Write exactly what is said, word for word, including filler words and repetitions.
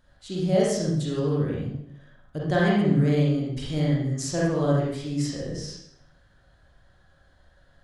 She has some jewelry, a diamond ring and pin and several other pieces.